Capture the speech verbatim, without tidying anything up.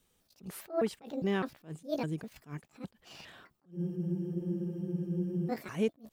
Ich bin furchtbar genervt, weil jeder sie gefragt hat. Und bereit,